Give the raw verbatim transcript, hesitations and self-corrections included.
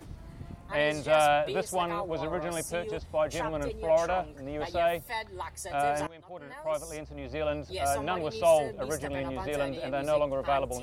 And uh, this one was originally purchased by a gentleman in Florida, in the U S A, uh, and we imported it privately into New Zealand. Uh, none were sold originally in New Zealand, and they're no longer available